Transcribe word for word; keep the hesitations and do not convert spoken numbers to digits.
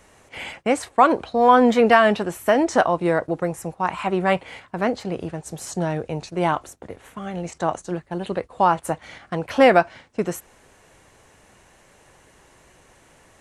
This front plunging down into the centre of Europe will bring some quite heavy rain, eventually even some snow into the Alps, but it finally starts to look a little bit quieter and clearer through the